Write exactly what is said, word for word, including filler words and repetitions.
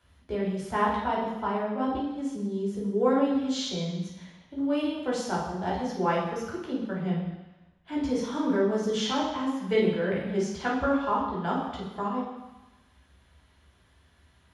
There he sat by the fire rubbing his knees and warming his shins, and waiting for supper that his wife was cooking for him. And his hunger was as sharp as vinegar, and his temper hot enough to fry.